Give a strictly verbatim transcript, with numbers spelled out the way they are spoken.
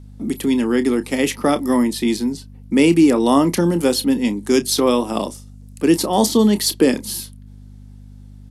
between the regular cash crop growing seasons may be a long-term investment in good soil health, but it's also an expense.